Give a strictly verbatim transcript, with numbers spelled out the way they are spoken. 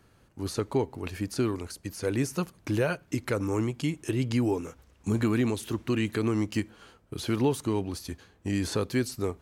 высококвалифицированных специалистов для экономики региона. Мы говорим о структуре экономики Свердловской области и, соответственно,